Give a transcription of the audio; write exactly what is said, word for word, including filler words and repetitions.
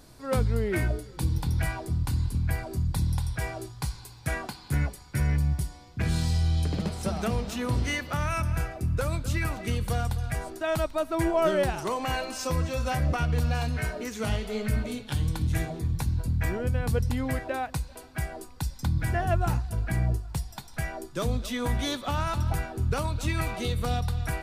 Agree. So don't you give up, don't you give up. Stand up as a warrior. The Roman soldiers of Babylon is riding behind you. You never deal with that. Never. Don't you give up, don't you give up.